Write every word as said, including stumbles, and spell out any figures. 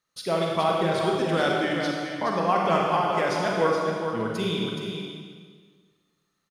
Scouting Podcast with the Draft Dudes, part of the Locked On Podcast Network, your team.